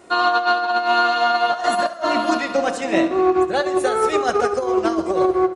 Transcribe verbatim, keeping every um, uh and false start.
Zdravi budi domaćine, zdravica svima tako naokolo.